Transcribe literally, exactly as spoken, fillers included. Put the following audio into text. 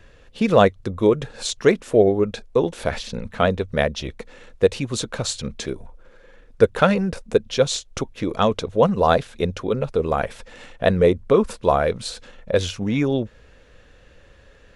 He liked the good, straightforward, old-fashioned kind of magic that he was accustomed to, the kind that just took you out of one life into another life and made both lives as real